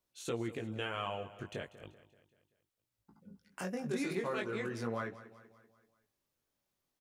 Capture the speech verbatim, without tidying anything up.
so we can now protect them. I think this is part of the reason why